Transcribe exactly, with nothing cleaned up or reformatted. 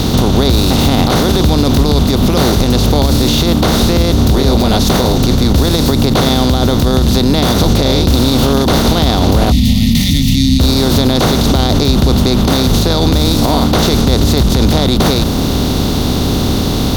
parade. I really wanna blow up your flow. And as far as the shit I said, real when I spoke. If you really break it down, a lot of verbs and nouns. Okay, any herb or clown. Rap years in a six by eight with big mate, cellmate. Uh, chick that sits in patty cake.